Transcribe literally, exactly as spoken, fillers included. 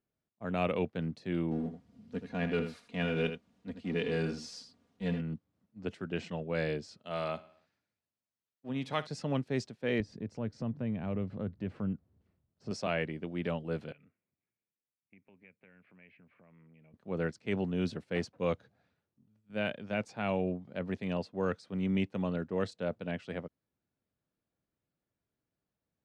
are not open to the kind of candidate Nikita is in the traditional ways. Uh, when you talk to someone face to face, it's like something out of a different society that we don't live in. People get their information from, you know, whether it's cable news or Facebook. That that's how everything else works. When you meet them on their doorstep and actually have a